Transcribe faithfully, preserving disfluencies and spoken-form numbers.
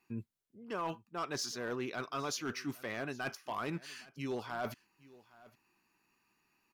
No, not necessarily. Unless you're a true fan, and that's fine. You'll have. You'll have.